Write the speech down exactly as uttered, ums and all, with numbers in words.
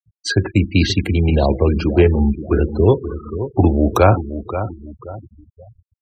sacrifici criminal del jovent operador provocà